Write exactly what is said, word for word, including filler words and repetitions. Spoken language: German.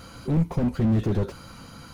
unkomprimierte Datei